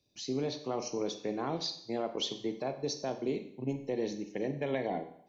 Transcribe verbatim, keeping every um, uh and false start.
En possibles clàusules penals n'hi ha la possibilitat d'establir un interès diferent del legal.